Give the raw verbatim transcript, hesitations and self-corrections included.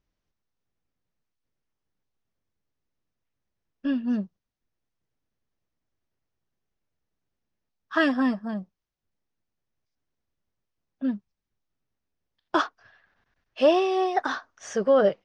うんうん。はいはいはい。うん。あ、へえ、あ、すごい。